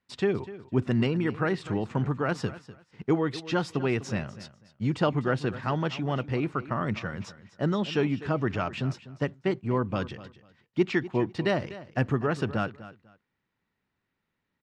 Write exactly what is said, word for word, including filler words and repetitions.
too, with the Name Your Price tool from Progressive. It works just the way it sounds. You tell Progressive how much you want to pay for car insurance, and they'll show you coverage options that fit your budget. Get your quote today at progressive dot com.